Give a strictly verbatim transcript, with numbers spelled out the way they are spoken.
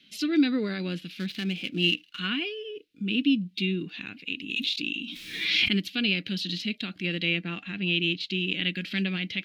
still remember where I was the first time it hit me. I maybe do have A D H D. And it's funny, I posted a TikTok the other day about having A D H D, and a good friend of mine texted